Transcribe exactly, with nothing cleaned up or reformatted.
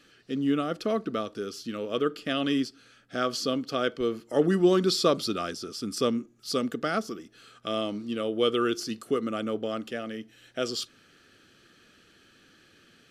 And you and I have talked about this. You know, other counties have some type of, are we willing to subsidize this in some some capacity? Um, you know, whether it's the equipment. I know Bond County has a